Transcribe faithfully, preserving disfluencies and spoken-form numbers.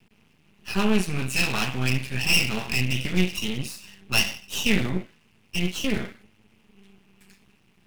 How is Mozilla going to handle ambiguities like Q and Q?